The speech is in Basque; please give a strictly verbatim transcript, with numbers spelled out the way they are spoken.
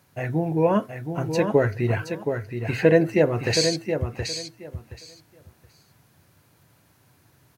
Eta egungoa antzekoak dira, diferentzia batez.